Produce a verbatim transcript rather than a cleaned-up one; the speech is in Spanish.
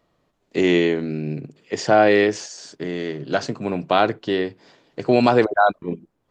Eh, esa es, eh, la hacen como en un parque, es como más de verano.